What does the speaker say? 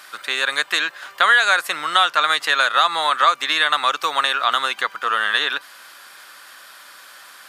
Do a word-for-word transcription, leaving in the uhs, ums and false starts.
செய்தியரங்கத்தில் தமிழக அரசின் முன்னாள் தலைமைச் செயலர் ராம்மோகன் ராவ் திடீரென மருத்துவமனையில் அனுமதிக்கப்பட்டுள்ள நிலையில்